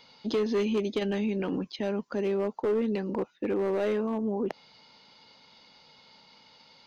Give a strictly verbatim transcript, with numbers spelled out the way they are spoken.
Ngeze hirya no hino mu cyaro ukareba ko bene ngofero babayeho mu bukene